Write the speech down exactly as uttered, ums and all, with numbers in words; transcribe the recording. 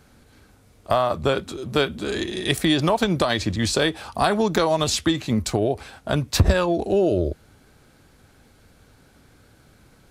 Uh, that, that if he is not indicted, you say, I will go on a speaking tour and tell all.